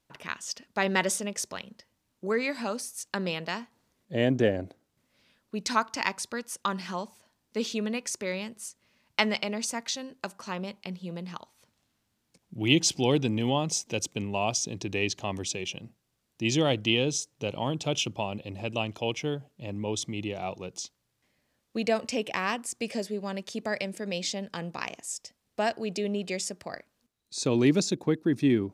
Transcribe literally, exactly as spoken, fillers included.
Podcast by Medicine Explained. We're your hosts, Amanda and Dan. We talk to experts on health, the human experience, and the intersection of climate and human health. We explore the nuance that's been lost in today's conversation. These are ideas that aren't touched upon in headline culture and most media outlets. We don't take ads because we want to keep our information unbiased, but we do need your support. So leave us a quick review